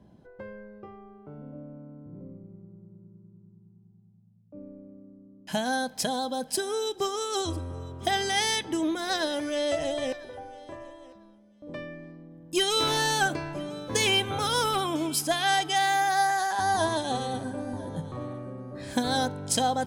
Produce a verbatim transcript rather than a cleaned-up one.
Atabatubu Eledumare, you are the most high God. Atabatubu